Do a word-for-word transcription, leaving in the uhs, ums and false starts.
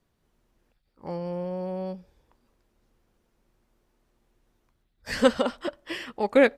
어, 어, 그래.